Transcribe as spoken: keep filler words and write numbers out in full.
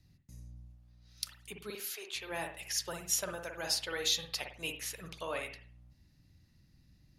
A brief featurette explains some of the restoration techniques employed.